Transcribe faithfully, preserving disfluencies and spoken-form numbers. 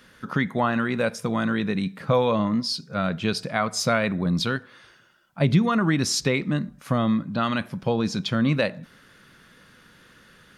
Creek Winery, that's the winery that he co-owns uh, just outside Windsor. I do want to read a statement from Dominic Fapoli's attorney that